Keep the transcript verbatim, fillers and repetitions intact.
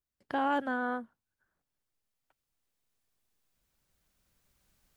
까나.